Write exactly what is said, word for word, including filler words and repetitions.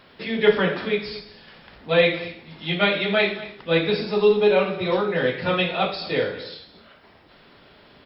A few different tweaks, like you might, you might, like this is a little bit out of the ordinary, coming upstairs.